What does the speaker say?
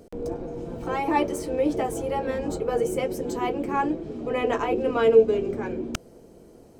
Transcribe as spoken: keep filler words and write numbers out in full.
Freiheit ist für mich, dass jeder Mensch über sich selbst entscheiden kann und eine eigene Meinung bilden kann.